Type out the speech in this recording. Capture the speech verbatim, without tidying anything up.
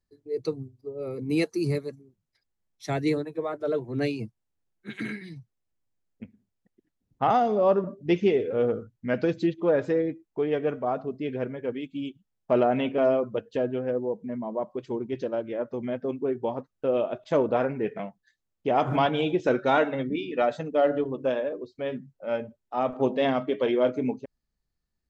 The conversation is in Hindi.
ये तो नियति है, फिर शादी होने के बाद अलग होना ही है। हाँ, और देखिए मैं तो इस चीज को ऐसे, कोई अगर बात होती है घर में कभी कि फलाने का बच्चा जो है वो अपने माँ बाप को छोड़ के चला गया, तो मैं तो उनको एक बहुत अच्छा उदाहरण देता हूँ कि आप मानिए कि सरकार ने भी राशन कार्ड जो होता है उसमें आप होते हैं आपके परिवार के मुखिया,